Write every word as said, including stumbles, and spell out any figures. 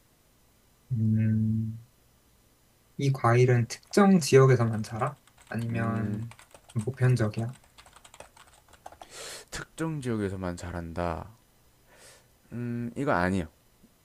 음, 이 과일은 특정 지역에서만 자라? 음, 아니면 좀 보편적이야? 특정 지역에서만 자란다. 음, 이거 아니요.